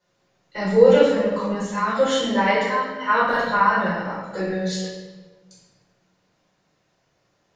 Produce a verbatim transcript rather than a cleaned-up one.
Er wurde von dem kommissarischen Leiter Herbert Rader abgelöst.